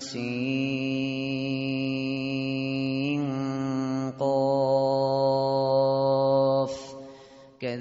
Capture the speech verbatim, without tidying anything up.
سين قاف